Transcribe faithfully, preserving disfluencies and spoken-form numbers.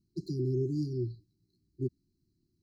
อาการนี้รู้หรือยัง